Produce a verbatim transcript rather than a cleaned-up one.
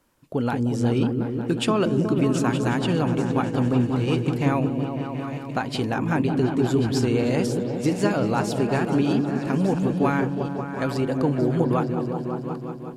Cuộn lại như giấy được cho là ứng cử viên sáng giá cho dòng điện thoại thông minh thế hệ tiếp theo. Tại triển lãm hàng điện tử tiêu dùng xê e ét diễn ra ở Las Vegas, Mỹ tháng một vừa qua, lờ giê đã công bố một đoạn